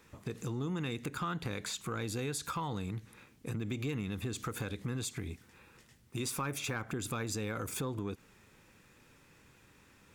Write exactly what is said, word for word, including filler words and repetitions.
that illuminate the context for Isaiah's calling and the beginning of his prophetic ministry. These five chapters of Isaiah are filled with